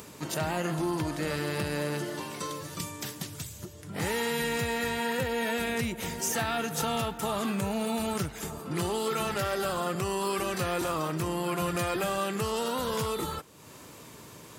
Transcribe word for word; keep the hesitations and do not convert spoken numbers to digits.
چرهوده. ای سر تا پا نور، نور و نلا، نور و نلا، نور و نلا، نور.